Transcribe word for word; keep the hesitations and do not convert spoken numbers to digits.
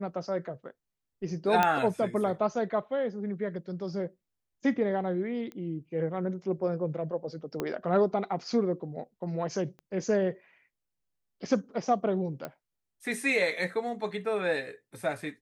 una taza de café. Y si tú ah, optas sí, por sí. la taza de café, eso significa que tú entonces sí tienes ganas de vivir y que realmente tú lo puedes encontrar a propósito de tu vida. Con algo tan absurdo como, como ese, ese, ese, esa pregunta. Sí, sí, es como un poquito de... O sea, si